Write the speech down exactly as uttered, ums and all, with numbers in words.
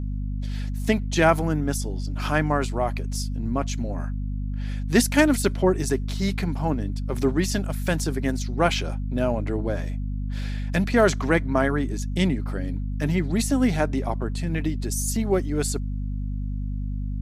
Think Javelin missiles and HIMARS rockets, and much more. This kind of support is a key component of the recent offensive against Russia now underway. N P R's Greg Myrie is in Ukraine, and he recently had the opportunity to see what U S